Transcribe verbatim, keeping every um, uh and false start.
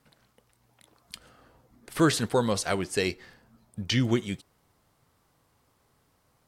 First and foremost, I would say do what you